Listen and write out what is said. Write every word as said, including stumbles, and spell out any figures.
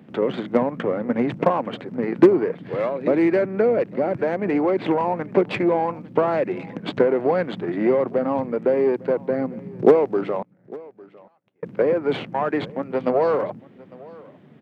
has gone to him, and he's promised him he'd do this. Well, but he doesn't do it. God damn it, he waits along and puts you on Friday instead of Wednesday. You ought to have been on the day that that damn Wilbur's on. Wilbur's on. They're the smartest ones in the world.